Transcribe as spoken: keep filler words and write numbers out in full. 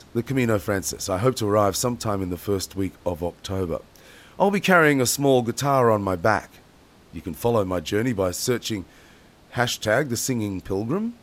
the Camino Frances. I hope to arrive sometime in the first week of October. I'll be carrying a small guitar on my back. You can follow my journey by searching hashtag The Singing Pilgrim